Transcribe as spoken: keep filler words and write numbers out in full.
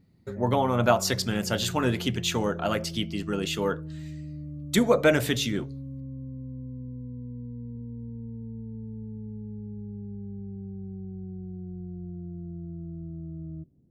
We're going on about six minutes. I just wanted to keep it short. I like to keep these really short. Do what benefits you.